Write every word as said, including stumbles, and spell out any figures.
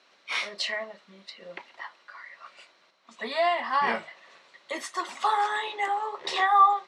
Return with me to Lucario. But yeah, hi. Yeah. It's the final count.